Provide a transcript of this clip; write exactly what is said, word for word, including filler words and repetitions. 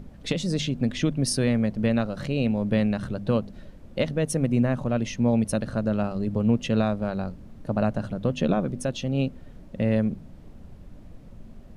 כשיש איזושהי התנגשות מסוימת בין ערכים או בין החלטות, איך בעצם מדינה יכולה לשמור מצד אחד על הריבונות שלה ועל קבלת ההחלטות שלה, ובצד שני